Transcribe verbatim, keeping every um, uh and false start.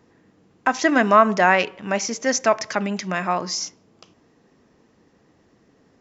After my mom died my sister stopped coming to my house